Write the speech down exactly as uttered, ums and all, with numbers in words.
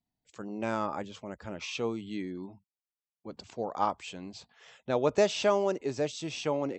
for now, I just want to kind of show you what the four options. Now, what that's showing is that's just showing